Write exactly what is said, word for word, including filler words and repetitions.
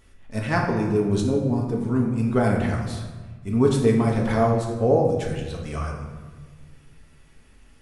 And happily there was no want of room in Granite House, in which they might have housed all the treasures of the island.